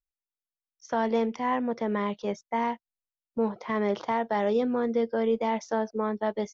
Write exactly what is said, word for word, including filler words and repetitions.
سالم‌تر، متمرکزتر، محتمل‌تر برای ماندگاری در سازمان و به